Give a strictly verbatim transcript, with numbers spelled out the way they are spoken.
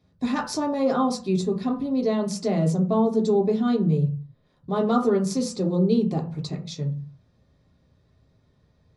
Perhaps I may ask you to accompany me downstairs and bar the door behind me. My mother and sister will need that protection.